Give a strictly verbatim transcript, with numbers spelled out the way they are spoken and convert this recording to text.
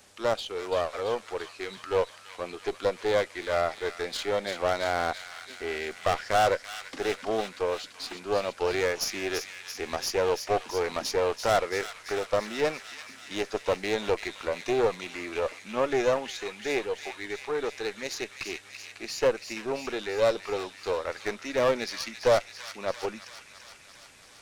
plazo, Eduardo, por ejemplo, cuando usted plantea que las retenciones van a eh, bajar tres puntos, sin duda no podría decir demasiado poco, demasiado tarde, pero también, y esto es también lo que planteo en mi libro, no le da un sendero, porque después de los tres meses, ¿qué, qué certidumbre le da al productor? Argentina hoy necesita una política